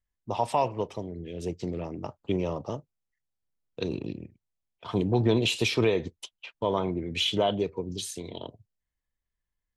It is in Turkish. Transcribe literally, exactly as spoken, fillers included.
Daha fazla tanınıyor Zeki Müren'den dünyada. Ee, Hani bugün işte şuraya gittik falan gibi bir şeyler de yapabilirsin yani.